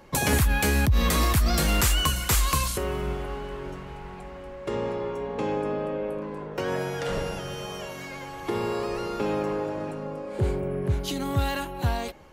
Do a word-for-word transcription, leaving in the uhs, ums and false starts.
You know what I like?